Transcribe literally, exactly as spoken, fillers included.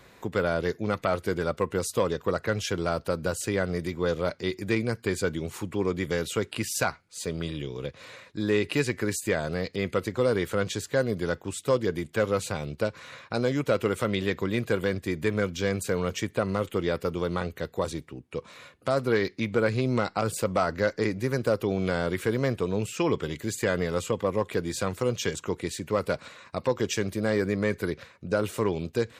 recuperare una parte della propria storia, quella cancellata da sei anni di guerra, ed è in attesa di un futuro diverso e chissà se migliore. Le chiese cristiane e in particolare i francescani della Custodia di Terrasanta hanno aiutato le famiglie con gli interventi d'emergenza in una città martoriata dove manca quasi tutto. Padre Ibrahim Al-Sabag è diventato un riferimento non solo per i cristiani e la sua parrocchia di San Francesco, che è situata a poche centinaia di metri dal fronte,